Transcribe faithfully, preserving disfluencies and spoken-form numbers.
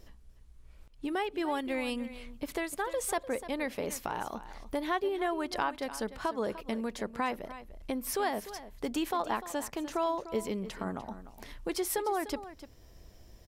You might be wondering, if there's not a separate interface file, then how do you know which objects are public and which are private? In Swift, the default access control is internal, which is similar to